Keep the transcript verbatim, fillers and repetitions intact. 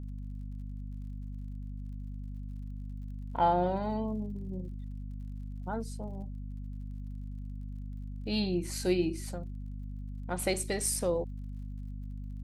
Ah, arrasou. Isso, isso. Umas seis pessoas.